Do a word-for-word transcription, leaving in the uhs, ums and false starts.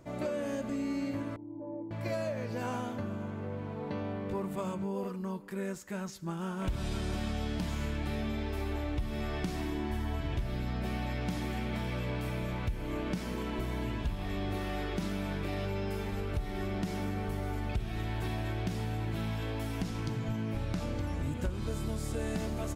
pedir que ya, por favor, no crezcas más. Y tal vez no sepas